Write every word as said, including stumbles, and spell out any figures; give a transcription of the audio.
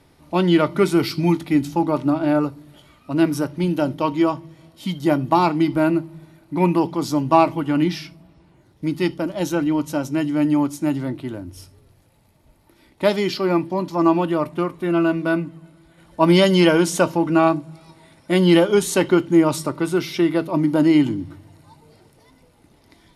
annyira közös múltként fogadna el a nemzet minden tagja, higgyen bármiben, gondolkozzon bárhogyan is, mint éppen ezernyolcszáznegyvennyolc negyvenkilenc. Kevés olyan pont van a magyar történelemben, ami ennyire összefogná, ennyire összekötné azt a közösséget, amiben élünk.